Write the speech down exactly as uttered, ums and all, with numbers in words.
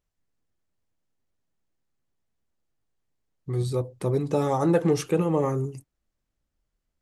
بالظبط. طب انت عندك مشكلة مع ال...